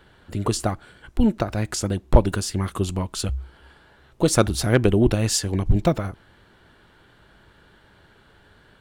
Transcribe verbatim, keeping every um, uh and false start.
in questa puntata extra del podcast di Marcos Box. Questa sarebbe dovuta essere una puntata